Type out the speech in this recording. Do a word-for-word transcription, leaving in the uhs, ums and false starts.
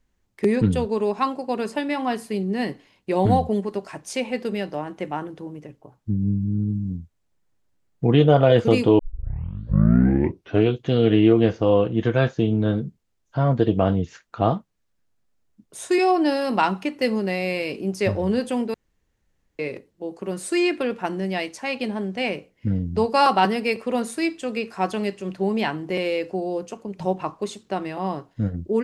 음. 교육적으로 한국어를 설명할 수 있는 영어 음. 공부도 같이 해두면 너한테 많은 도움이 될 거야. 음. 그리고, 우리나라에서도 자격증을 이용해서 일을 할 수 있는 상황들이 많이 있을까? 수요는 많기 때문에 이제 음. 어느 정도 뭐 그런 수입을 받느냐의 차이긴 한데, 음. 너가 만약에 그런 수입 쪽이 가정에 좀 도움이 안 되고 조금 더 받고 싶다면, 음.